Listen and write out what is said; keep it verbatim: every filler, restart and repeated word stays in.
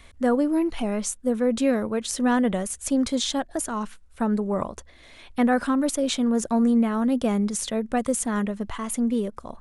Though we were in Paris, the verdure which surrounded us seemed to shut us off from the world, and our conversation was only now and again disturbed by the sound of a passing vehicle.